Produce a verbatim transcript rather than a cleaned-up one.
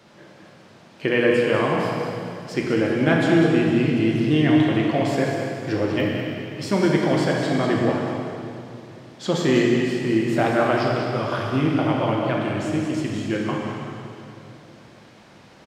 Quelle est la différence? C'est que la nature des liens, les liens entre les concepts, je reviens, ici on a des concepts qui sont dans les boîtes. Ça, c'est, ça ne rajoute rien par rapport à une carte heuristique, et c'est visuellement